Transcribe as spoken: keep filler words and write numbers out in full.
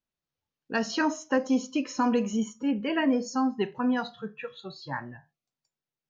La science statistique semble exister dès la naissance des premières structures sociales.